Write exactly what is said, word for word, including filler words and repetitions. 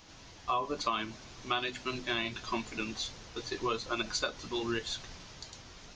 Over time, management gained confidence that it was an acceptable risk.